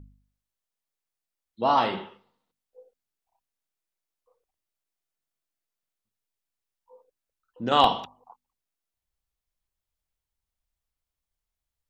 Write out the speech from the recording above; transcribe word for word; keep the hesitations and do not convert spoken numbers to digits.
Vai. No.